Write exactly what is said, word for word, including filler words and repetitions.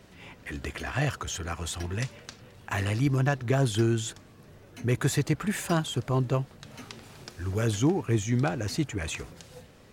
Elles déclarèrent que cela ressemblait à la limonade gazeuse, mais que c'était plus fin cependant. L'oiseau résuma la situation.